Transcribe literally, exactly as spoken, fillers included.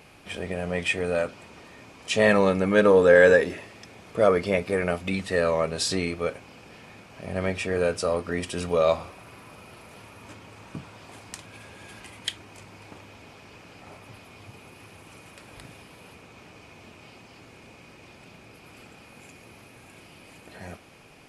Actually gonna make sure that channel in the middle there that you probably can't get enough detail on to see, but I'm gonna make sure that's all greased as well.